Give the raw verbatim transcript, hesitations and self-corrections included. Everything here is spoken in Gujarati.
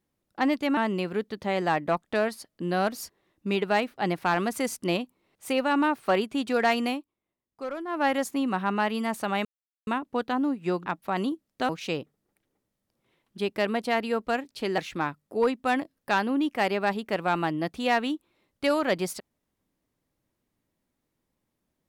અને તેમાં નિવૃત્ત થયેલા ડૉક્ટર્સ, નર્સ, મિડવાઇફ અને ફાર્માસિસ્ટને સેવામાં ફરીથી જોડાઈને કોરોના વાયરસની મહામારીના સમયમાં પોતાનું યોગદાન આપવાની તક આવશે. જે કર્મચારીઓ પર છેલ્લા વર્ષમાં કોઈ પણ કાનૂની કાર્યવાહી કરવામાં નથી આવી તેઓ રજિસ્ટર